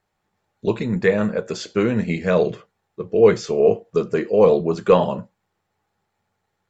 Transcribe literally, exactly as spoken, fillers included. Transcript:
Looking down at the spoon he held, the boy saw that the oil was gone.